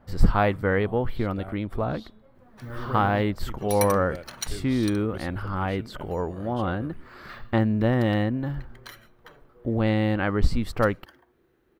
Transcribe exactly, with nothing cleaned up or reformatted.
This is hide variable here on the green flag. Hide score two and hide score one. And then when I receive start